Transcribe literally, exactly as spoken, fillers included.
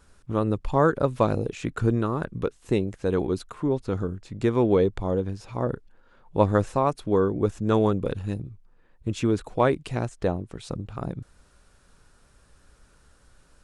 But on the part of Violet, she could not but think that it was cruel to her to give away part of his heart, while her thoughts were with no one but him, and she was quite cast down for some time.